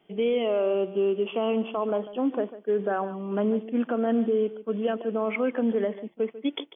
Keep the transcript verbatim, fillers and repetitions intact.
euh, de, de faire une formation parce que bah, on manipule quand même des produits un peu dangereux comme de l'acide caustique.